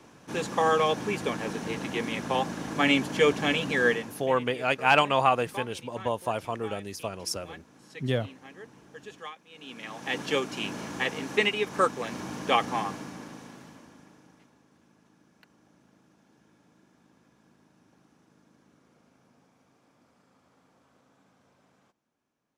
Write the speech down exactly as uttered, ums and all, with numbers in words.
this car at all, please don't hesitate to give me a call. My name's Joe Tunney here at Infiniti. For me, I, I don't know how they finish above five hundred on these final seven. Yeah. Or just drop me an email at joe t at infinity of kirkland dot com.